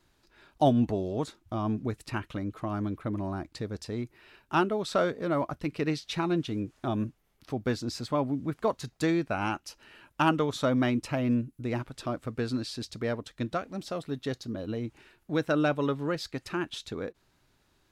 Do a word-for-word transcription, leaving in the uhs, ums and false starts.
on board um, with tackling crime and criminal activity. And also, you know, I think it is challenging um, for business as well. We've got to do that and also maintain the appetite for businesses to be able to conduct themselves legitimately with a level of risk attached to it.